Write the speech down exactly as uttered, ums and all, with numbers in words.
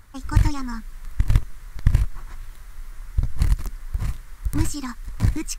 いいことやもん。むしろうち